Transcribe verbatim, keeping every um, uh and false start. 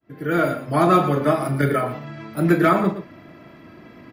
இருக்கிற மாதாபுர் தான் அந்த கிராமம். அந்த கிராமத்தை